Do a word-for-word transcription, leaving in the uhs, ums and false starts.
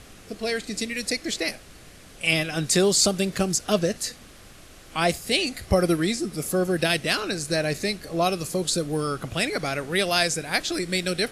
the players continue to take their stand. And until something comes of it, I think part of the reason the fervor died down is that I think a lot of the folks that were complaining about it realized that actually it made no difference.